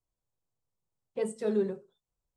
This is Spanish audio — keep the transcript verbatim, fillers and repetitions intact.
¿Qué es Cholulo?